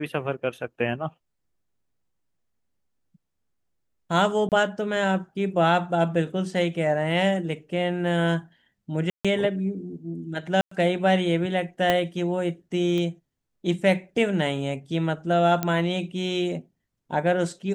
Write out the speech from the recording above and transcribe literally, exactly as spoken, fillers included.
भी सफर कर सकते हैं ना। हाँ, वो बात तो मैं आपकी आप आप बिल्कुल सही कह रहे हैं, लेकिन अ, मुझे ये लग, मतलब कई बार ये भी लगता है कि वो इतनी इफेक्टिव नहीं है। कि मतलब आप मानिए कि अगर उसकी